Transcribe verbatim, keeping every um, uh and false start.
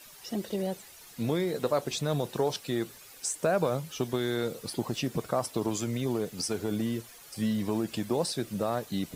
Всім привіт. Ми давай почнемо трошки з тебе, щоб слухачі подкасту розуміли взагалі твій великий досвід, да, і